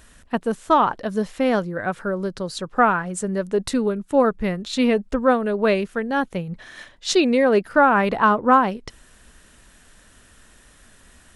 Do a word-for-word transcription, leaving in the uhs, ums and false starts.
At the thought of the failure of her little surprise and of the two and fourpence she had thrown away for nothing, she nearly cried outright.